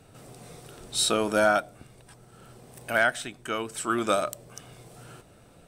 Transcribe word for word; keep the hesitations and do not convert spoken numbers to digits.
so that I actually go through the